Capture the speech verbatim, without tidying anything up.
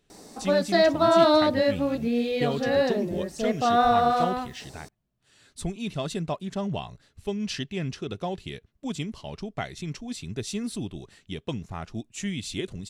京津城际开埠运营，标志着中国正式踏入高铁时代。从一条线到一张网，风驰电掣的高铁不仅跑出百姓出行的新速度，也迸发出区域协同性